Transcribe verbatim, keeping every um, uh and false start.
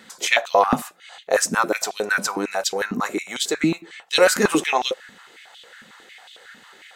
check off as now that's a win, that's a win, that's a win, like it used to be, then our schedule's going to look